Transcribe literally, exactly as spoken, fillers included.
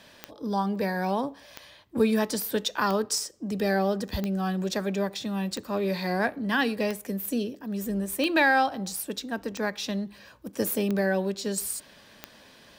long barrel where you had to switch out the barrel depending on whichever direction you wanted to color your hair. Now you guys can see I'm using the same barrel and just switching out the direction with the same barrel, which is